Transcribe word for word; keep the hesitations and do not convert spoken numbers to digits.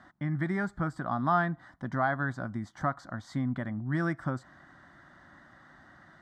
In videos posted online, the drivers of these trucks are seen getting really close.